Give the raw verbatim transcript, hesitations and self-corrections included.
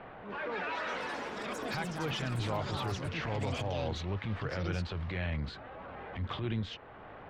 Hackbush and his officers patrol the halls looking for evidence of gangs, including